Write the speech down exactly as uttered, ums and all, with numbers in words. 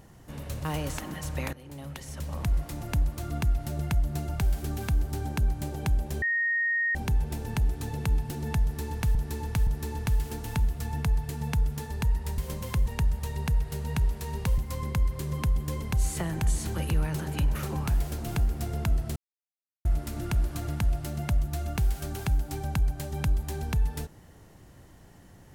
Hyacinth is barely noticeable. Sense what you are looking for.